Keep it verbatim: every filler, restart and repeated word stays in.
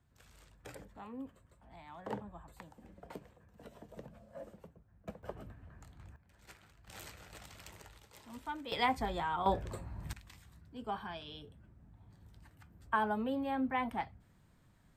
咁誒，我拎開個盒先。咁分別咧就有呢個係 aluminium blanket，